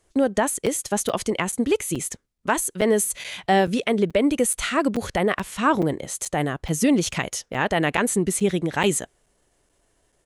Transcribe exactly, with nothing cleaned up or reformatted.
nur das ist, was du auf den ersten Blick siehst? Was, wenn es äh, wie ein lebendiges Tagebuch deiner Erfahrungen ist, deiner Persönlichkeit, ja, deiner ganzen bisherigen Reise?